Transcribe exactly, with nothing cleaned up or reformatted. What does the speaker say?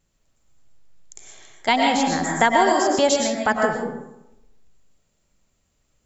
Конечно, с тобой успешный потух.